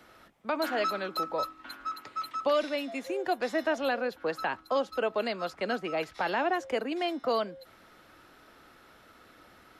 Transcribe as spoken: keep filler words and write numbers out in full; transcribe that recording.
Vamos allá con el cuco. Por veinticinco pesetas la respuesta. Os proponemos que nos digáis palabras que rimen con